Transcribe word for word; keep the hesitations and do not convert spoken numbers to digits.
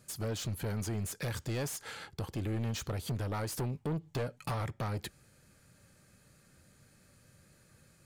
des welschen Fernsehens R T S, doch die Löhne entsprechen der Leistung und der Arbeit